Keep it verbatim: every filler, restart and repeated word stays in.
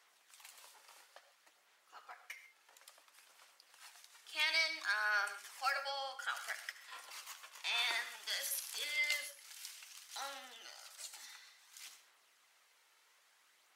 Cloudpark. Canon um, portable Cloudpark. And this is um